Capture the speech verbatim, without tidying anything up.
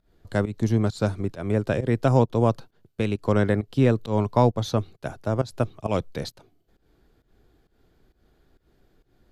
kävi kysymässä, mitä mieltä eri tahot ovat pelikoneiden kieltoon kaupassa tähtäävästä aloitteesta.